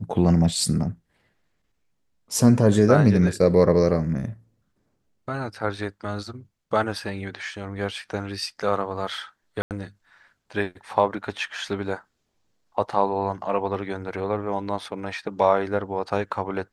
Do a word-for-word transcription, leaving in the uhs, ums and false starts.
kullanım açısından. Sen tercih eder miydin Bence de mesela bu arabaları almayı? ben de tercih etmezdim. Ben de senin gibi düşünüyorum. Gerçekten riskli arabalar. Yani direkt fabrika çıkışlı bile hatalı olan arabaları gönderiyorlar ve ondan sonra işte bayiler bu hatayı kabul